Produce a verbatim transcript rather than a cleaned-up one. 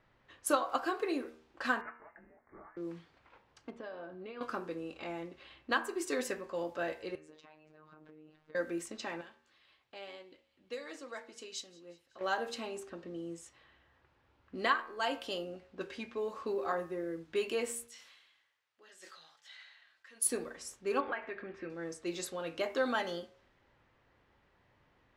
So a company kind of, it's a nail company, and not to be stereotypical, but it is a Chinese nail company. They're based in China, and there is a reputation with a lot of Chinese companies not liking the people who are their biggest, what is it called, consumers. They don't like their consumers. They just want to get their money